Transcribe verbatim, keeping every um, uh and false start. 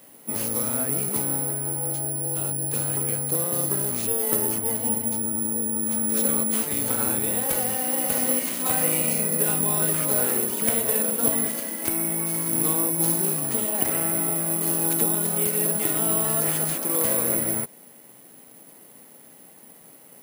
И в твои отдать готовы к жизни, чтоб сыновей своих домой своих не вернуть. Но будут те, кто не вернется в строй.